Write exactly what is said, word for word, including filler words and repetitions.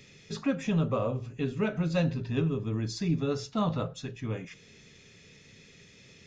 The description above is representative of a receiver startup situation.